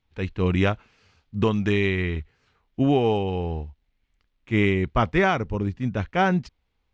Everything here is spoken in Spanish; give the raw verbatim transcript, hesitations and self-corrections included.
esta historia, donde hubo que patear por distintas canchas.